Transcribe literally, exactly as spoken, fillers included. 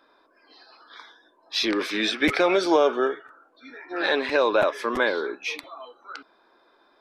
She refused to become his lover and held out for marriage.